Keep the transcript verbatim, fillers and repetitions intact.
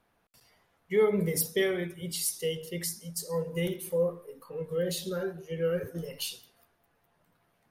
During this period, each state fixed its own date for a congressional general election.